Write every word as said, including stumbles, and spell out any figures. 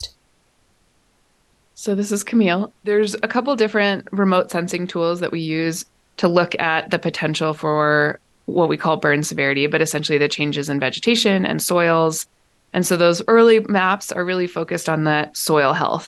So this is Camille. There's a couple different remote sensing tools that we use to look at the potential for what we call burn severity, but essentially the changes in vegetation and soils. And so those early maps are really focused on the soil health.